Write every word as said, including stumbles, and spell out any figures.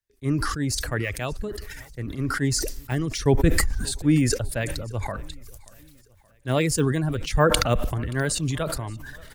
increased cardiac output, and increased inotropic squeeze effect of the heart. Now, like I said, we're going to have a chart up on N R S N G dot com